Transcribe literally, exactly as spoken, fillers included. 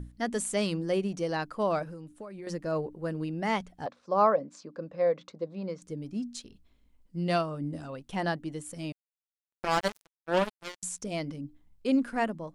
Not the same Lady Delacour whom four years ago when we met at Florence you compared to the Venus de Medici. No, no, it cannot be the same. Four years standing. Incredible.